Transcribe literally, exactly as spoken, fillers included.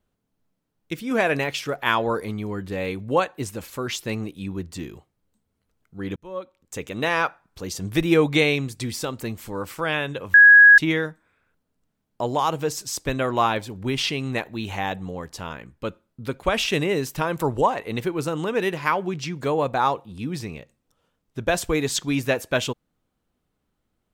If you had an extra hour in your day, what is the first thing that you would do? Read a book, take a nap, play some video games, do something for a friend, volunteer. A lot of us spend our lives wishing that we had more time. But the question is, time for what? And if it was unlimited, how would you go about using it? The best way to squeeze that special